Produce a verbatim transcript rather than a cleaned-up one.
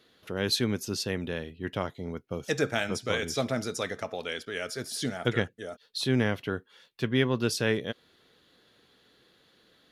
I assume it's the same day. You're talking with both. It depends, both but it's, sometimes it's like a couple of days. But yeah, it's it's soon after. Okay. Yeah, soon after to be able to say